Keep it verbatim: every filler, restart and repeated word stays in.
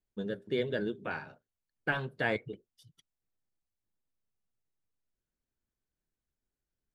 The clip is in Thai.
เหมือนกับเตรียมกันหรือเปล่าตั้งใจ